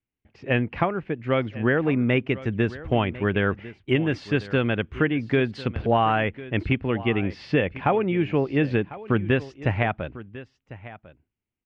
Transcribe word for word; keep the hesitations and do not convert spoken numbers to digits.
And counterfeit drugs rarely make it to this point where they're in the system at a pretty good supply and people are getting sick. How unusual is it for this to happen?